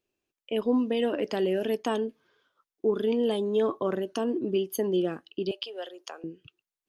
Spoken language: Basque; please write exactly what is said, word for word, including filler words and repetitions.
Egun bero eta lehorretan, urrin laino horretan biltzen dira, ireki berritan.